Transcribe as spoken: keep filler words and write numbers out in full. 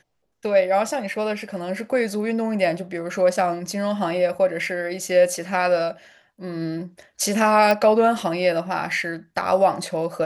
对，然后像你说的是，可能是贵族运动一点，就比如说像金融行业或者是一些其他的，嗯，其他高端行业的话，是打网球和